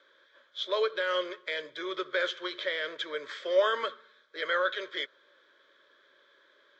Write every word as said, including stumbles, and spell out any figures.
slow it down, and do the best we can to inform the American people.